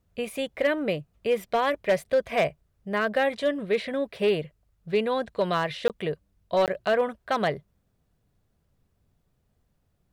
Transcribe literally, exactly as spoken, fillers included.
इसी क्रम में, इस बार प्रस्तुत है, नागार्जुन विष्णु खेर, विनोद कुमार शुक्ल, और अरुण कमल।